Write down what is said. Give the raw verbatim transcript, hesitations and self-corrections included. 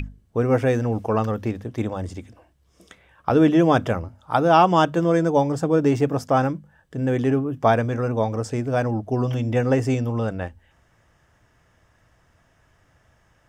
ഒരുപക്ഷെ ഇതിന് ഉൾക്കൊള്ളാൻ തുടങ്ങി തീരുമാനിച്ചിരിക്കുന്നു. അത് വലിയൊരു മാറ്റമാണ്. അത് ആ മാറ്റം എന്ന് പറയുന്നത് കോൺഗ്രസ് പോലെ ദേശീയ പ്രസ്ഥാനത്തിൻ്റെ വലിയൊരു പാരമ്പര്യമുള്ളൊരു കോൺഗ്രസ് ഇത് കാരണം ഉൾക്കൊള്ളുന്നു, ഇൻറ്റേണലൈസ് ചെയ്യുന്നുള്ളത് തന്നെ